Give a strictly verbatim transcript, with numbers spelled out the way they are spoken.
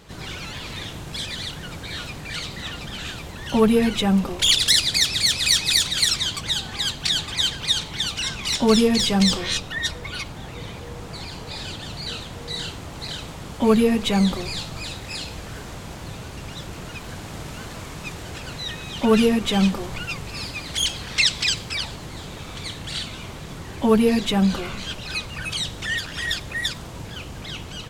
Audio Jungle. Audio Jungle. Audio Jungle. Audio Jungle. Audio Jungle.